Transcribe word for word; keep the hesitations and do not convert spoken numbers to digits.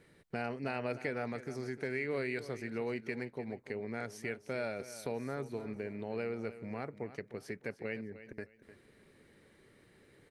Nada, nada más que, nada más que eso sí te digo, ellos así luego y tienen como que unas ciertas zonas donde no debes de fumar porque pues sí te pueden, te-